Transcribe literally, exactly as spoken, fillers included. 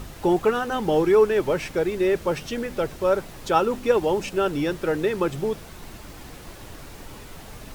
કોંકણાના મૌર્યોને વશ કરીને પશ્ચિમી તટ પર ચાલુક્ય વંશના નિયંત્રણને મજબૂત